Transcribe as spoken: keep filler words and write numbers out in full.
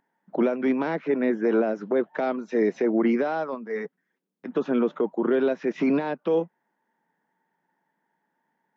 circulando imágenes de las webcams de seguridad, donde momentos en los que ocurrió el asesinato.